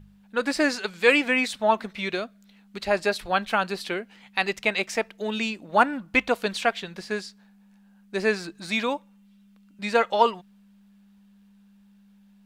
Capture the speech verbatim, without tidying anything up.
Now this is a very very small computer which has just one transistor, and it can accept only one bit of instruction. This is this is zero. These are all